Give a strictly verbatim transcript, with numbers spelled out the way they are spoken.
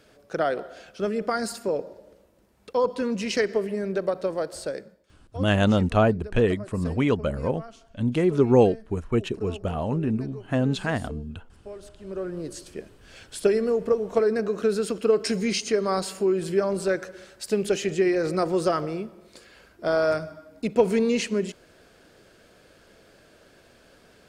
kraju. Szanowni Państwo, o tym dzisiaj powinien debatować Sejm. The man untied the pig from the wheelbarrow and gave the rope with which it was bound into Hen's hand. W polskim rolnictwie stoimy u progu kolejnego kryzysu, który oczywiście ma swój związek z tym, co się dzieje z nawozami e, i powinniśmy